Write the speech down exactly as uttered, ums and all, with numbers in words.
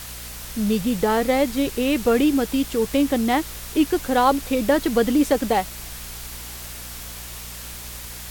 मिगी डर ऐ जे एह् बड़ी मती चोटें कन्नै इक खराब खेढा च बदली सकदा ऐ।